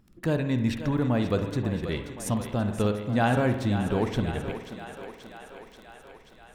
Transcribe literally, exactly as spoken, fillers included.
കരനെ നിഷ്ഠൂരമായി വധിച്ചതിനെതിരെ സംസ്ഥാനത്ത് ഞായറാഴ്ചയും രോഷമിരമ്പി.